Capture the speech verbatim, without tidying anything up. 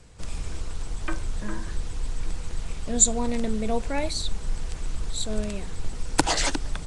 Uh, it was the one in the middle price. So yeah.